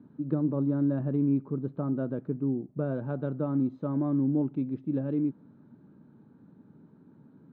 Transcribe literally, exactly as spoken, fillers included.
گەندەڵیان لە هەرێمی کوردستاندا دەکرد و بە هەدەردانی سامان و مڵکی گشتی لە هەرێمی